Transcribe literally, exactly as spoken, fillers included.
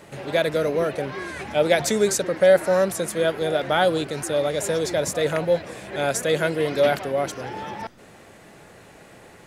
We got to go to work, and uh, we got two weeks to prepare for them since we have, we have that bye week. And so, like I said, we just got to stay humble, uh, stay hungry, and go after Washburn.